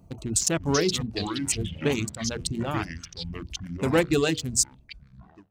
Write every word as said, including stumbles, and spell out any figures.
into separation distances based on their T I. The regulations